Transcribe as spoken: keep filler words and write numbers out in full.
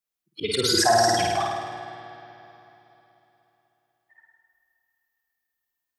也就是三十平方。